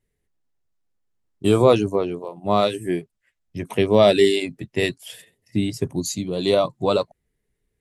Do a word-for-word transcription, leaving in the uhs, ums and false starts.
Je vois, je vois, je vois. Moi, je, je prévois aller peut-être, si c'est possible, aller à, voir la